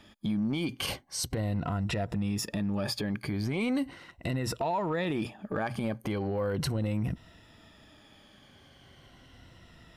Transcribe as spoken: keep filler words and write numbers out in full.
unique spin on Japanese and Western cuisine, and is already racking up the awards, winning